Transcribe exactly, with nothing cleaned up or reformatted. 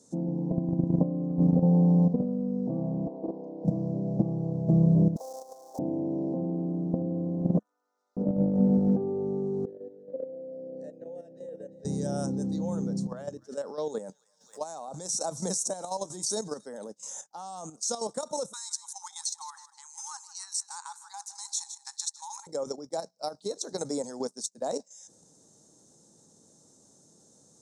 That the ornaments were added to that roll-in. Wow, I miss, I've missed that all of December, apparently. Um, so a couple of things before we get started. And one is, I, I forgot to mention just a moment ago that we've got, our kids are going to be in here with us today.